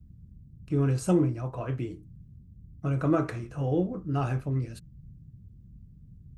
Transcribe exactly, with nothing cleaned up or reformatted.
叫我哋生命有改變。我哋咁樣祈禱，乃係奉耶穌